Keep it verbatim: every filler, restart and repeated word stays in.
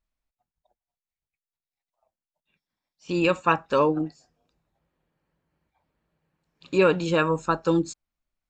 Sì, io ho fatto un... Io dicevo, ho fatto un